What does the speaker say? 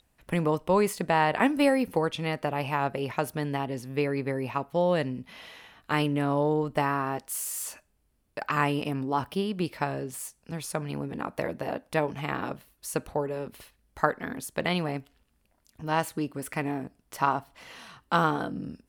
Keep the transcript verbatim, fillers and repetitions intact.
putting both boys to bed. I'm very fortunate that I have a husband that is very, very helpful. And I know that I am lucky because there's so many women out there that don't have supportive partners. But anyway, last week was kind of tough. Um,